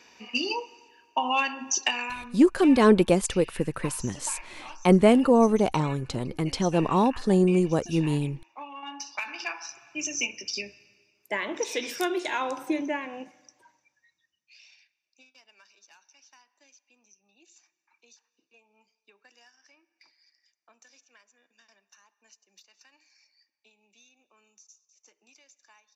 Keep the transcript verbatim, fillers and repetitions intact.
You come down to Guestwick for the Christmas and then go over to Allington and tell them all plainly what you mean. Dankeschön, ich freue mich auch. Vielen Dank. Ja, dann mache ich auch gleich weiter. Ich bin die Denise. Ich bin Yogalehrerin, unterrichte gemeinsam mit meinem Partner, dem Stefan, in Wien und Niederösterreich